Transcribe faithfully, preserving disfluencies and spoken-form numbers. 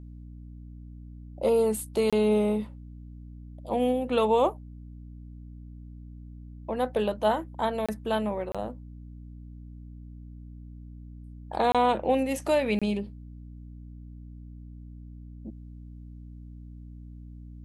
Este, un globo, una pelota. Ah, no, es plano, ¿verdad? Ah, un disco de vinil.